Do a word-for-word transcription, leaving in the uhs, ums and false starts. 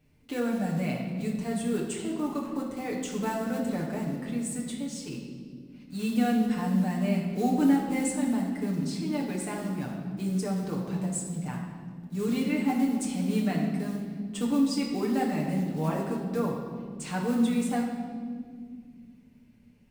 육 개월 만에 유타주 최고급 호텔 주방으로 들어간 크리스 최 씨. 이 년 반 만에 오븐 앞에 설 만큼 실력을 쌓으며 인정도 받았습니다. 요리를 하는 재미만큼 조금씩 올라가는 월급도 자본주의사